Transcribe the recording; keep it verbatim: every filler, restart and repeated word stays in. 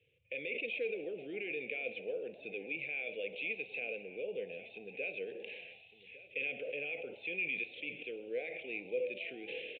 And making sure that we're rooted in God's word so that we have, like Jesus had in the wilderness, in the desert, an, an opportunity to speak directly what the truth